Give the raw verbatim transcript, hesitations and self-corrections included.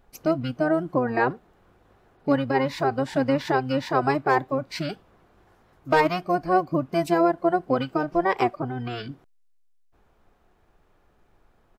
তো বিতরণ করলাম, পরিবারের সদস্যদের সঙ্গে সময় পার করছি। বাইরে কোথাও ঘুরতে যাওয়ার কোনো পরিকল্পনা এখনো নেই।